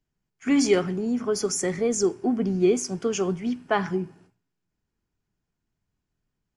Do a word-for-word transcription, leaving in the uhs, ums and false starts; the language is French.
Plusieurs livres sur ces réseaux oubliés sont aujourd'hui parus.